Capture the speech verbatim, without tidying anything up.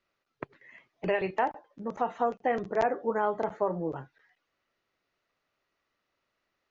En realitat, no fa falta emprar una altra fórmula.